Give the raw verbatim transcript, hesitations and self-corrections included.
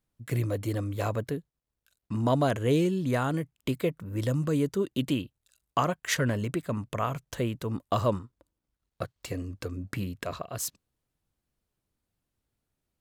ग्रिमदिनं यावत् मम रैल्यानटिकेट् विलम्बयतु इति आरक्षणलिपिकं प्रार्थयितुम् अहम् अत्यन्तं भीतः अस्मि।